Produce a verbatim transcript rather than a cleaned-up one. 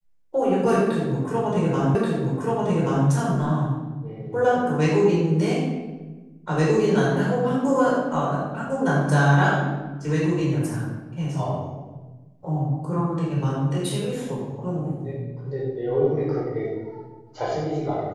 어, 유가유투. 그런 거 되게 많, 그런 거 되게 많지 않나. 폴란, 그 외국인인데, 아, 외국인은 아닌데, 한국, 한국, 어, 나- 한국 남자랑 이제 외국인 여자. 이렇게 해서, 어, 어, 그런 거 되게 많은데 재밌어. 그런 거. 근데, 근데 내 얼굴이 그렇게 잘생기지가 않아.